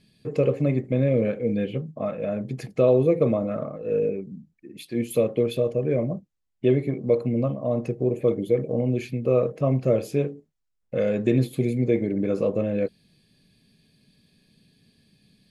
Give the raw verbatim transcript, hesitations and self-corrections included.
tarafına gitmeni ö- öneririm. A- Yani bir tık daha uzak ama hani, e, işte üç saat dört saat alıyor ama yemek bakımından Antep Urfa güzel. Onun dışında tam tersi e, deniz turizmi de görün biraz Adana'ya